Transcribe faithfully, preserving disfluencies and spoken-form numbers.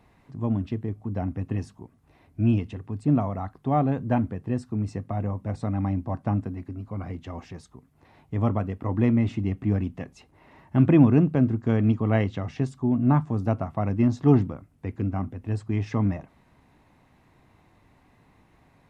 Vom începe cu Dan Petrescu. Mie, cel puțin la ora actuală, Dan Petrescu mi se pare o persoană mai importantă decât Nicolae Ceaușescu. E vorba de probleme și de priorități. În primul rând pentru că Nicolae Ceaușescu n-a fost dat afară din slujbă, pe când Dan Petrescu e șomer.